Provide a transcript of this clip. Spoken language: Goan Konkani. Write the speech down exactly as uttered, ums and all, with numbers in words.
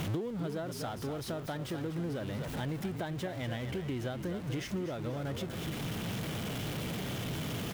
दोन हजार सात वर्सा तांचें लग्न जालें आनी ती तांच्या एन आय टी डेजांतय जिष्णू राघवनाची